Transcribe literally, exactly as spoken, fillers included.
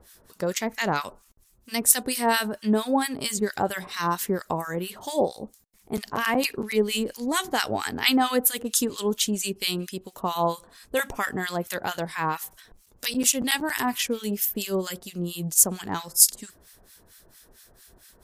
Go check that out. Next up we have No One Is Your Other Half, You're Already Whole. And I really love that one. I know it's like a cute little cheesy thing people call their partner like their other half, but you should never actually feel like you need someone else to